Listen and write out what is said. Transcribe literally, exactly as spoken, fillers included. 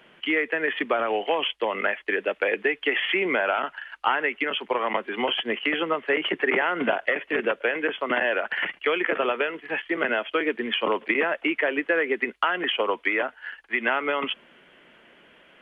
Kia ήταν συμπαραγωγός των εφ τριάντα πέντε και σήμερα, αν εκείνος ο προγραμματισμός συνεχίζονταν, θα είχε τριάντα εφ τριάντα πέντε στον αέρα. Και όλοι καταλαβαίνουν τι θα σήμαινε αυτό για την ισορροπία ή καλύτερα για την ανισορροπία δυνάμεων